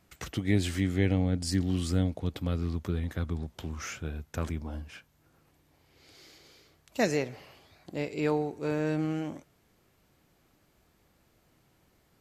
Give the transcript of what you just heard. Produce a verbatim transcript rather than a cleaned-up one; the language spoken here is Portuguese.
Os portugueses viveram a desilusão com a tomada do poder em Cabul pelos uh, talibãs. Quer dizer, eu... Hum...